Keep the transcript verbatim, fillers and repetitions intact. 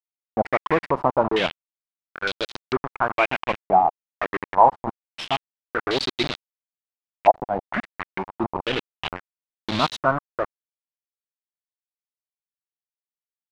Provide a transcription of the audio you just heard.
Das war kurz vor Santander. Das ist wirklich kein weiter Konzert. Also du brauchst für große Dinge. Du brauchst ein Du machst dann